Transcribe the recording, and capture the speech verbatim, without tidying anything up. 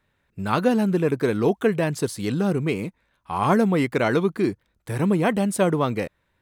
நாகாலாந்துல இருக்குற local dancers எல்லாருமே ஆள மயக்குற அளவுக்கு திறமையா டான்ஸ் ஆடுவாங்க.